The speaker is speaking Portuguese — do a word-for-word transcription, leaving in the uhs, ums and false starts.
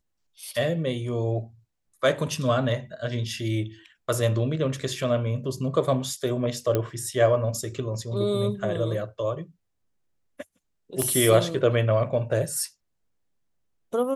É meio. Vai continuar, né? A gente fazendo um milhão de questionamentos. Nunca vamos ter uma história oficial, a não ser que lance um documentário Uhum. aleatório. O que eu acho que Sim. também não acontece.